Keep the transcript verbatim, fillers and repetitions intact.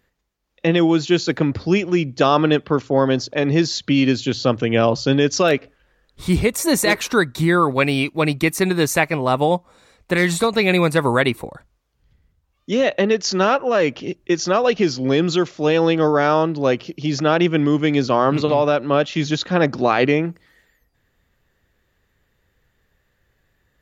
And it was just a completely dominant performance, and his speed is just something else. And it's like he hits this extra gear when he when he gets into the second level that I just don't think anyone's ever ready for. Yeah, and it's not like it's not like his limbs are flailing around, like he's not even moving his arms mm-hmm. all that much. He's just kind of gliding.